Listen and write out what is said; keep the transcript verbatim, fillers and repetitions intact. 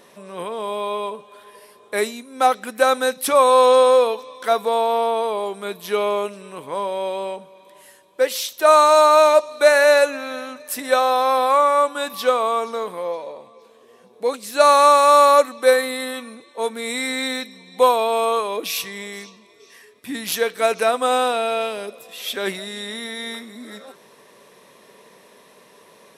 ای مقدم تو قوام جان ها، بشتاب التیام جان ها، بگذار به این امید باشیم پیش قدمت شهید.